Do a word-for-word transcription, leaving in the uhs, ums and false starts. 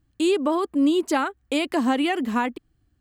ई बहुत नीचाँ एक हरियर घाटी।